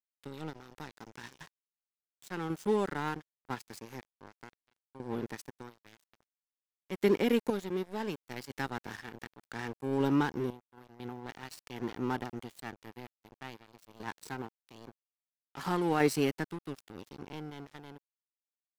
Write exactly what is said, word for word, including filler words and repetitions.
olemaan paikan päällä. Sanon suoraan, vastasi Herttuatar. Puhuin tästä toiveesta. Etten erikoisemmin välittäisi tavata häntä, koska hän kuulemma, niin kuin minulle äsken Madame de Saint-Everten päivällisillä sanottiin, haluaisi, että tutustuisin ennen hänen